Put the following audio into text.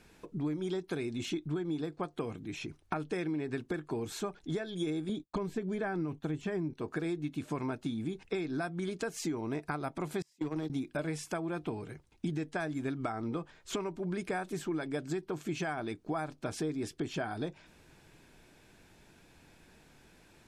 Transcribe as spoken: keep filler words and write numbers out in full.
duemilatredici duemilaquattordici. Al termine del percorso, gli allievi conseguiranno trecento crediti formativi e l'abilitazione alla professione di restauratore. I dettagli del bando sono pubblicati sulla Gazzetta Ufficiale, quarta serie speciale,